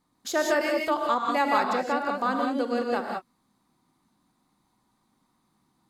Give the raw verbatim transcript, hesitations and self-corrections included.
अशा तरेन तो आपल्या वाचकाक बांदून दवरता.